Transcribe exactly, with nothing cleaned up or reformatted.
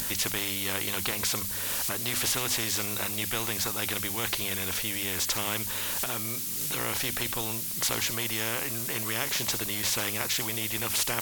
to be uh, you know getting some uh, new facilities and, and new buildings that they're going to be working in in a few years' time. Um, there are a few people on social media in, in reaction to the news saying actually we need enough staff